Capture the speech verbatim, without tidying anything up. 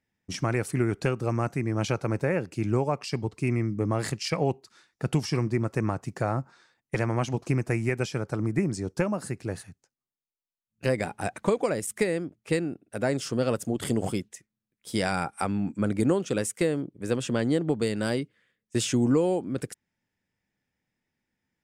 נשמע לי אפילו יותר דרמטי ממה שאתה מתאר, כי לא רק שבודקים אם במערכת שעות כתוב שלומדים מתמטיקה, אלא ממש בודקים את הידע של התלמידים, זה יותר מרחיק לכת. רגע, קודם כל ההסכם כן עדיין שומר על עצמאות חינוכית, כי המנגנון של ההסכם, וזה מה שמעניין בו בעיניי, זה שהוא לא מתקצב,